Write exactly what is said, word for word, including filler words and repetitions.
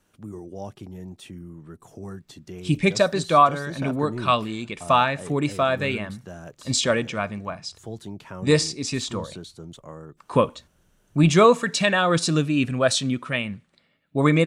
we were walking in to record today. He picked up his daughter and a work colleague at five forty-five a m and started driving west. Fulton County this is his story. Systems are... Quote, "We drove for ten hours to Lviv in western Ukraine, where we made